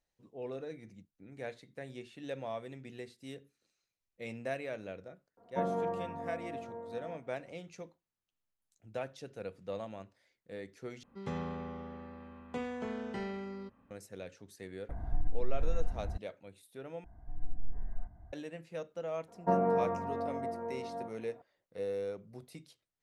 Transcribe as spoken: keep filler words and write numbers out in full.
Oralara gittim. Gerçekten yeşille mavinin birleştiği ender yerlerden. Gerçi Türkiye'nin her yeri çok güzel ama ben en çok Datça tarafı, Dalaman, e, köy mesela çok seviyorum. Oralarda da tatil yapmak istiyorum ama yerlerin fiyatları artınca tatil rotam bir tık değişti. Böyle e, butik